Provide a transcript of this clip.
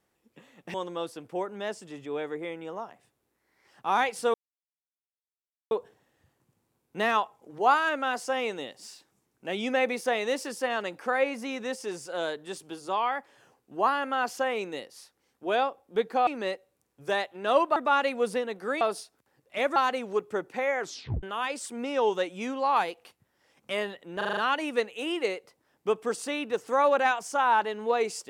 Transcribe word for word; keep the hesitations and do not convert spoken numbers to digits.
One of the most important messages you'll ever hear in your life. All right, so now, why am I saying this? Now, you may be saying, this is sounding crazy, this is uh, just bizarre. Why am I saying this? Well, because that nobody was in agreement. Everybody would prepare a nice meal that you like and not even eat it, but proceed to throw it outside and waste